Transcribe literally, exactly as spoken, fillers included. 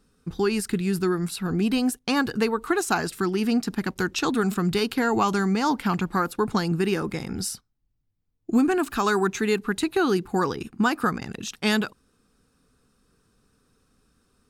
Employees could use the rooms for meetings, and they were criticized for leaving to pick up their children from daycare while their male counterparts were playing video games. Women of color were treated particularly poorly, micromanaged, and